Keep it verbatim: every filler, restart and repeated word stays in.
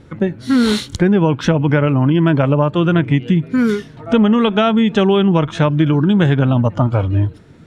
ਤੇ ਕਹਿੰਦੇ ਵਰਕਸ਼ਾਪ ਵਗੈਰਾ ਲਾਉਣੀ ਹੈ। ਮੈਂ ਗੱਲਬਾਤ ਉਹਦੇ ਨਾਲ ਕੀਤੀ ਤੇ ਮੈਨੂੰ ਲੱਗਾ ਵੀ ਚਲੋ ਇਹਨੂੰ ਵਰਕਸ਼ਾਪ ਦੀ ਲੋੜ ਨਹੀਂ, ਮੈਂ ਇਹ ਗੱਲਾਂ ਬਾਤਾਂ ਕਰਦੇ ਹਾਂ।